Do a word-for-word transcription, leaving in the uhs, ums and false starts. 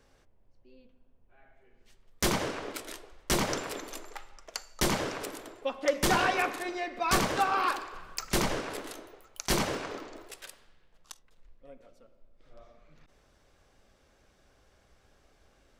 Speed. Action. Fucking die, you singing bastard! I think that's it. Uh.